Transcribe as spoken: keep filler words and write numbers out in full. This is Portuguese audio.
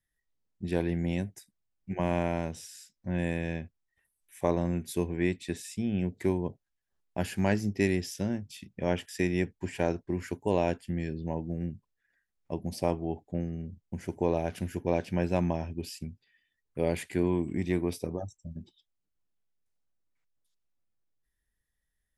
de alimento, mas é, falando de sorvete assim, o que eu acho mais interessante, eu acho que seria puxado para o chocolate mesmo, algum, algum sabor com, com chocolate, um chocolate mais amargo, assim. Eu acho que eu iria gostar bastante.